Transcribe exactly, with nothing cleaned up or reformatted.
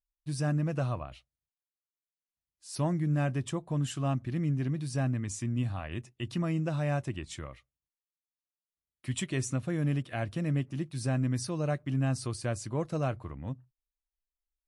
düzenleme daha var. Son günlerde çok konuşulan prim indirimi düzenlemesi nihayet Ekim ayında hayata geçiyor. Küçük esnafa yönelik erken emeklilik düzenlemesi olarak bilinen Sosyal Sigortalar Kurumu,